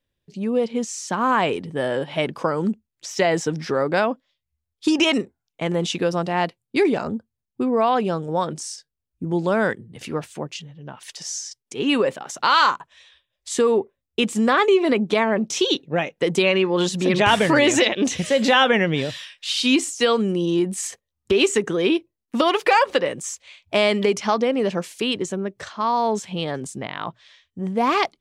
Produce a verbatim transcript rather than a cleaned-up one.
You at his side, the head crone says of Drogo. He didn't. And then she goes on to add, you're young. We were all young once. You will learn if you are fortunate enough to stay with us. Ah, so it's not even a guarantee, right, that Dany will just be imprisoned. It's a job interview. She still needs, basically, vote of confidence. And they tell Dany that her fate is in the Khal's hands now. That